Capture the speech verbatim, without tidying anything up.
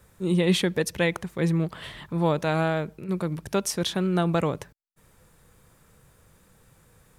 я еще пять проектов возьму. Вот, а ну как бы кто-то совершенно наоборот.